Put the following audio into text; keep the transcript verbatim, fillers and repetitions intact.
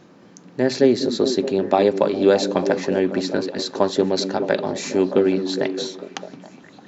Nestle is also seeking a buyer for its U S confectionery business as consumers cut back on sugary snacks